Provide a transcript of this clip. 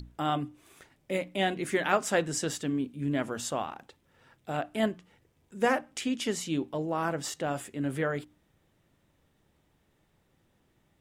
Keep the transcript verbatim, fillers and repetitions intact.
Um, and if you're outside the system, you never saw it. Uh, and that teaches you a lot of stuff in a very